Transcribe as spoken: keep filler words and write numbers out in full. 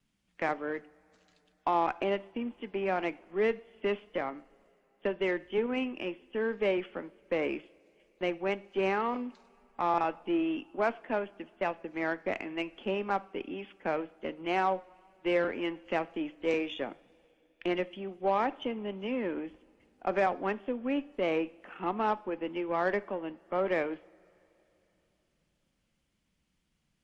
discovered, uh, and it seems to be on a grid system. So they're doing a survey from space. They went down uh, the west coast of South America and then came up the east coast, and now they're in Southeast Asia. And if you watch in the news, about once a week they come up with a new article and photos